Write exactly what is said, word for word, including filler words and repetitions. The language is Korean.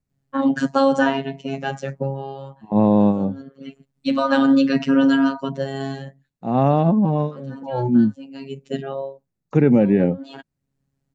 어, 갔다 오자 이렇게 해가지고 어, 갔었는데 이번에 언니가 결혼을 하거든. 아, 그래서 한번 어, 다녀왔다는 생각이 들어. 그래 그래서 말이야. 언니랑